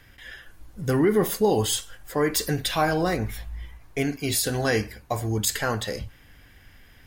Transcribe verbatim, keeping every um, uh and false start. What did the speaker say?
The river flows for its entire length in eastern Lake of Woods County.